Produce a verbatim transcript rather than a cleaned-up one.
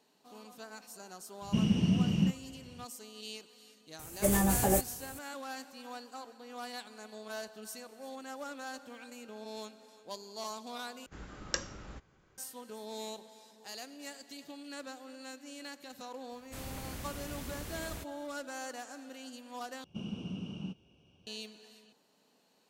فأحسن صوركم وإليه المصير يعلم ما في السماوات والأرض ويعلم ما تسرون وما تعلنون والله عليم الصدور ألم يأتكم نبأ الذين كفروا من قبل فذاقوا وبال أمرهم ولهم